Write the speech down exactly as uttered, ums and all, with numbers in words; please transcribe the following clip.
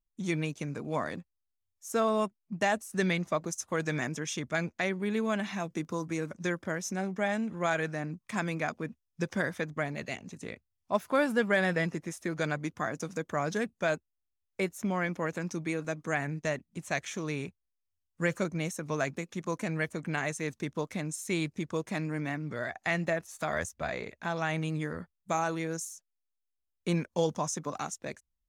unique in the world. So that's the main focus for the mentorship. And I really want to help people build their personal brand rather than coming up with the perfect brand identity. Of course, the brand identity is still going to be part of the project, but it's more important to build a brand that it's actually recognizable, like that people can recognize it, people can see it, people can remember. And that starts by aligning your values in all possible aspects.